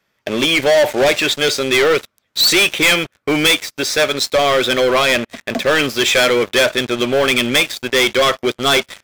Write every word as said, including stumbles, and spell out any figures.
and leave off righteousness in the earth. Seek him who makes the seven stars in Orion, and turns the shadow of death into the morning, and makes the day dark with night,